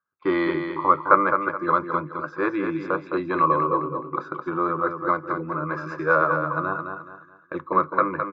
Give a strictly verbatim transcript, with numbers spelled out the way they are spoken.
que comer carne es prácticamente un placer y sabes que yo no lo veo como un placer, yo lo veo prácticamente como una necesidad humana el comer carne.